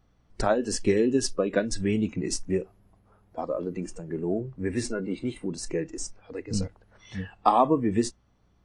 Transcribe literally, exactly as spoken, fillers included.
Teil des Geldes bei ganz wenigen ist. Wir, da hat er allerdings dann gelogen. Wir wissen natürlich nicht, wo das Geld ist, hat er gesagt. Ja. Aber wir wissen,